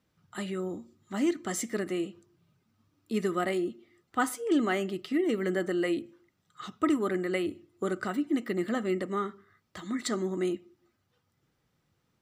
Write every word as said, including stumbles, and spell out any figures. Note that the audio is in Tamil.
ஐயோ, வயிறு பசிக்கிறதே. இதுவரை பசியில் மயங்கி கீழே விழுந்ததில்லை. அப்படி ஒரு நிலை ஒரு கவிஞனுக்கு நிகழ வேண்டுமா? தமிழ் சமூகமே,